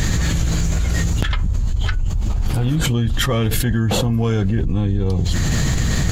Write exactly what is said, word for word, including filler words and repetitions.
I usually try to figure some way of getting a uh,